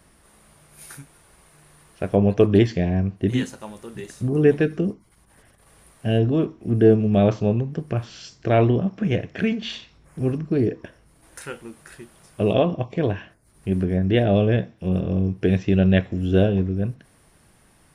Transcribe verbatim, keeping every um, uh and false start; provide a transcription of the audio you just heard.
Sakamoto Days kan. Jadi iya, Sakamoto Days. Gue liatnya tuh, uh, gue udah malas nonton tuh pas terlalu apa ya, cringe menurut gue ya. Terlalu cringe. Awal-awal oke okay lah, gitu kan. Dia awalnya uh, pensiunan Yakuza gitu kan.